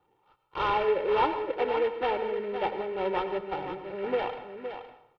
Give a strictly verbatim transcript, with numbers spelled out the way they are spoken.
I lost another friend, meaning that we're no longer friends anymore.